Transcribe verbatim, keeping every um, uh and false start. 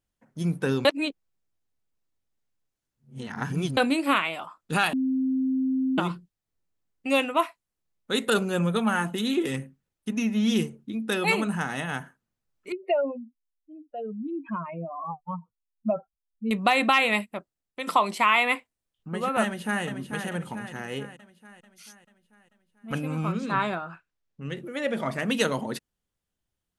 ยิ่งเติมแล้วนี่เนี่ยยิ่งเติมยิ่งหายเหรอใช่เหรอเงินปะเฮ้ยเติมเงินมันก็มาสิคิดดีๆยิ่งเติมแล้วมันหายอ่ะยิ่งเติมยิ่งเติมยิ่งหายเหรอแบบมีใบใบไหมแบบเป็นของใช้ไหมไม่ใช่ไม่ใช่ไม่ใช่ไม่ใช่เป็นของใช้มันไม่ใช่เป็นของใช้เหรอมันไม่ไม่ได้เป็นของใช้ไม่เกี่ยวกับของ